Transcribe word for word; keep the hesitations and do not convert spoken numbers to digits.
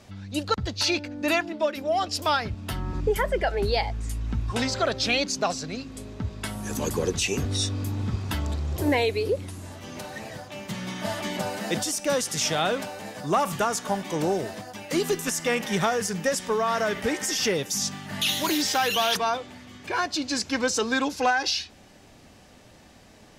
You've got the chick that everybody wants, mate. He hasn't got me yet. Well, he's got a chance, doesn't he? Have I got a chance? Maybe. It just goes to show, love does conquer all. Even for skanky hoes and desperado pizza chefs. What do you say, Bobo? Can't you just give us a little flash?